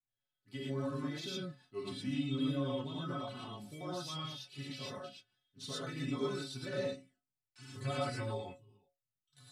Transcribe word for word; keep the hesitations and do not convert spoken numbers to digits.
To get more information, go to the million dollar plumber dot com forward slash K Charge and start getting noticed today. Contact below.